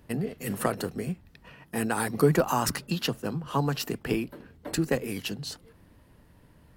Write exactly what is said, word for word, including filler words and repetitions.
in, in front of me, and I'm going to ask each of them how much they paid to their agents